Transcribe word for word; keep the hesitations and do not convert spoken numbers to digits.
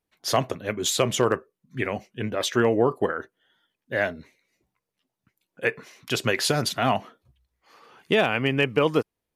something. It was some sort of, you know, industrial workwear. And it just makes sense now. Yeah. I mean, they build it